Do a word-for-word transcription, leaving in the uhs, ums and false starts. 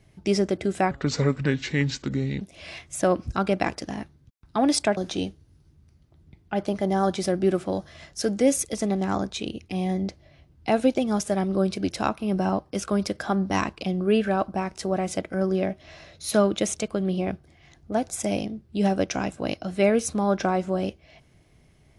These are the two factors that are going to change the game. So I'll get back to that. I want to start with analogy. I think analogies are beautiful. So this is an analogy, and everything else that I'm going to be talking about is going to come back and reroute back to what I said earlier. So just stick with me here. Let's say you have a driveway, a very small driveway,